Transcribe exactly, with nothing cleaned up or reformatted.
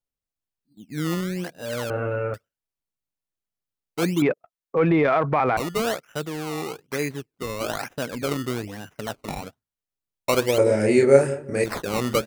مين آه قول لي قول لي اربع لعيبه خدوا جايزه احسن البالون دور، يعني احسن لاعب في العالم. اربع لعيبه ماشي. عندك